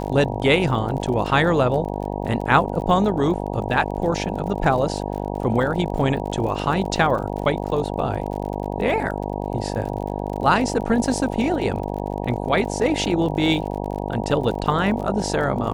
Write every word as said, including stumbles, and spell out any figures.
led Gihon to a higher level and out upon the roof of that portion of the palace from where he pointed to a high tower quite close by. "There," he said, "lies the Princess of Helium, and quite safe she will be until the time of the ceremony."